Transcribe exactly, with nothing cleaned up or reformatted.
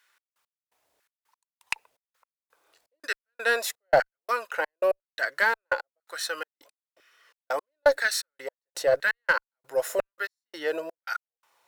Independence Square, one cry no Dagana, Cosamadi. A winner castle, the Tiadana, Brofon, Yenuma.